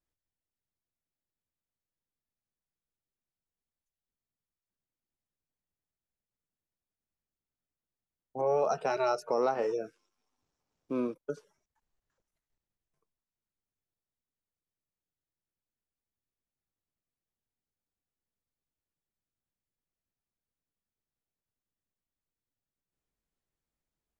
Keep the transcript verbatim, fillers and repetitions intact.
Oh, acara sekolah ya. Ya. Hmm. Terus,